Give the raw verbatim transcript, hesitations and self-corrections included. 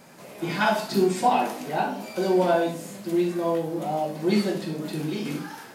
You have to fight, yeah? Otherwise, there is no uh, reason to, to leave.